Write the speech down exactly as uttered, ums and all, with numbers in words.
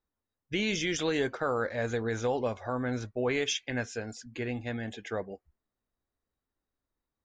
These usually occur as a result of Herman's boyish innocence getting him into trouble.